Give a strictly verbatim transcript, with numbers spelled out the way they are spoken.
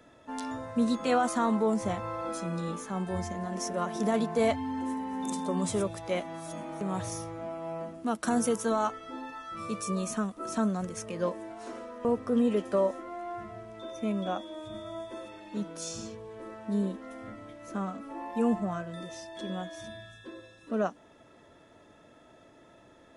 右手はさんぼん線、いちにさんぼん線なんですが、左手ちょっと面白くていきます。まあ関節はいちにさんさんなんですけど、よく見ると線がいちにさんよんほんあるんです。いきます。ほら。